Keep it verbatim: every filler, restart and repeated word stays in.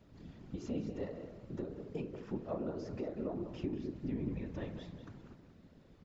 He says that the egg food outlets get long queues during mealtimes.